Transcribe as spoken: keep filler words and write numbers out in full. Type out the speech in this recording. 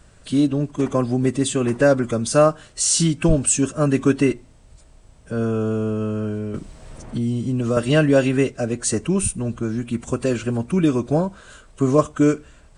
qui est donc quand vous mettez sur les tables comme ça, s'il tombe sur un des côtés, euh, il, il ne va rien lui arriver avec cette housse. Donc vu qu'il protège vraiment tous les recoins, vous pouvez voir que